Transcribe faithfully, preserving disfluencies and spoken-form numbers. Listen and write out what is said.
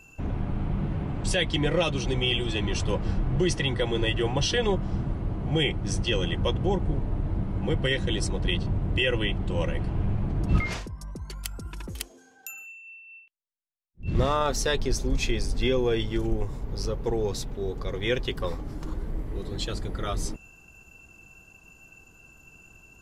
всякими радужными иллюзиями, что быстренько мы найдем машину. Мы сделали подборку, мы поехали смотреть первый Touareg. На всякий случай сделаю запрос по Car Vertical. Вот он сейчас как раз